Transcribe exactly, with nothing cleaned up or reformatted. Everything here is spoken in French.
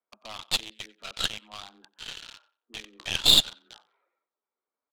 partie du patrimoine d'une personne.